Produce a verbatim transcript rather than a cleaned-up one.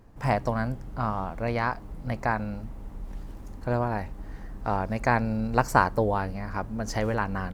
แผลตรงนั้นระยะในการเขาเรียกว่าอะไรในการรักษาตัวอย่างเงี้ยครับมันใช้เวลานาน